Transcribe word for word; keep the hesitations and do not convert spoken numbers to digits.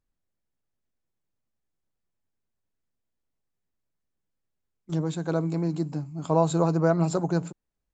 يا باشا كلام جميل جدا، خلاص الواحد يبقى يعمل حسابه كده.